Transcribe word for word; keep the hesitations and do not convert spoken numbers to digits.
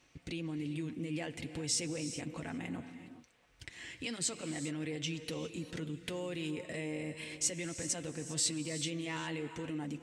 il primo, negli, negli altri poi seguenti ancora meno. Io non so come abbiano reagito i produttori, eh, se abbiano pensato che fosse un'idea geniale oppure una di